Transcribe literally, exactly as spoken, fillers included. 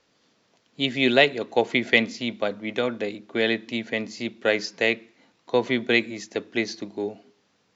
If you like your coffee fancy but without the equality fancy price tag Coffee Break is the place to go